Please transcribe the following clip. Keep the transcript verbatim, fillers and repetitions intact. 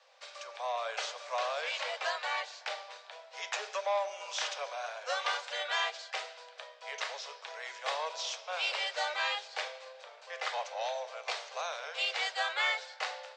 To my surprise, he did the mash. He did the monster mash. The monster mash. It was a graveyard smash. He did the mash. It caught on in a flash. He did the mash.